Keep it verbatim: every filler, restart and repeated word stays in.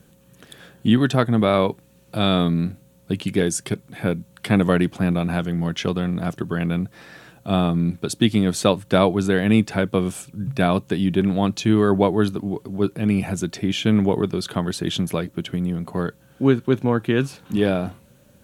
You were talking about, um, like you guys had kind of already planned on having more children after Brandon. Um, but speaking of self-doubt, was there any type of doubt that you didn't want to, or what was the, w- any hesitation? What were those conversations like between you and Court? With with more kids? Yeah.